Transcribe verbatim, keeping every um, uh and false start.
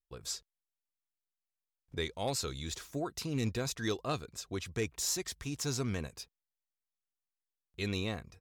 olives. They also used fourteen industrial ovens, which baked six pizzas a minute. In the end,